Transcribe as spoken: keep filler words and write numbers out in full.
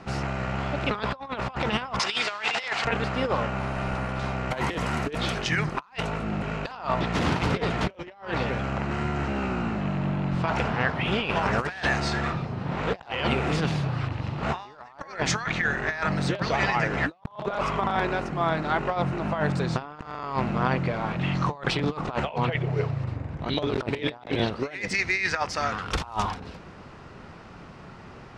You know, I go in a fucking house and he's already there trying to steal him. I did, bitch. Did you? I... No. I did. Go the Irish man. Fucking Irish. He ain't Irish. Badass. Yeah, he, he's a... Oh, they brought a truck here, Adam. Is there yes, really anything here? No, that's mine, that's mine. I brought it from the fire station. Oh my god. Of course, you look like I'll one. I'll take the wheel. My mother made it. A T V's outside. Oh.